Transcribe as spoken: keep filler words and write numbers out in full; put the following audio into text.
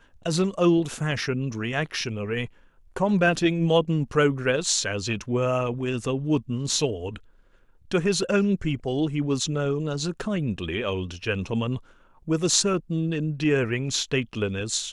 as an old-fashioned reactionary, combating modern progress, as it were, with a wooden sword. To his own people he was known as a kindly old gentleman, with a certain endearing stateliness,